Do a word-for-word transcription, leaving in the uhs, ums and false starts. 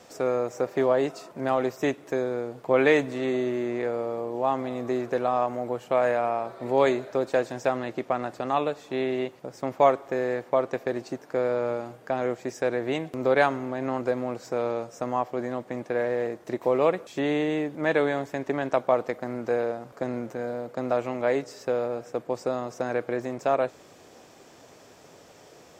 Să, să fiu aici. Mi-au lipsit colegii, oamenii de aici de la Mogoșoaia, voi, tot ceea ce înseamnă echipa națională și sunt foarte, foarte fericit că, că am reușit să revin. Îmi doream enorm de mult să, să mă aflu din nou printre tricolori și mereu e un sentiment aparte când, când, când ajung aici să, să pot să, să-mi reprezint țara.